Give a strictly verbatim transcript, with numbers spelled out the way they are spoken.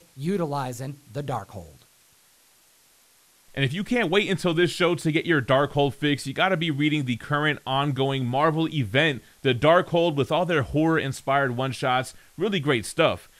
utilizing the Darkhold. And if you can't wait until this show to get your Darkhold fix, you gotta be reading the current ongoing Marvel event, the Darkhold, with all their horror-inspired one-shots. Really great stuff.